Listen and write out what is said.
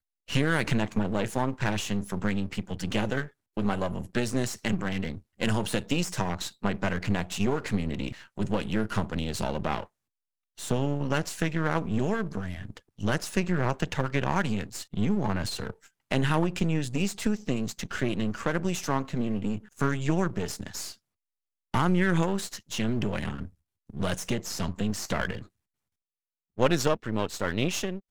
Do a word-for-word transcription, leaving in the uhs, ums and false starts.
Here, I connect my lifelong passion for bringing people together with my love of business and branding in hopes that these talks might better connect your community with what your company is all about. So let's figure out your brand. Let's figure out the target audience you want to serve and how we can use these two things to create an incredibly strong community for your business. I'm your host, Jim Doyon. Let's get something started. What is up, Remote Start Nation?